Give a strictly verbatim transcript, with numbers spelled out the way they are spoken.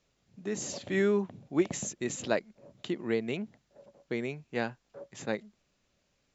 This few weeks is like keep raining raining yeah it's like